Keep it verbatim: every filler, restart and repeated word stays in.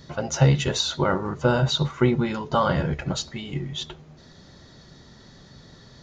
advantageous where a reverse or freewheel diode must be used.